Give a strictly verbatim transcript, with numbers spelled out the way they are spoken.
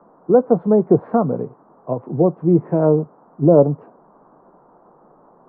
Let us make a summary of what we have learned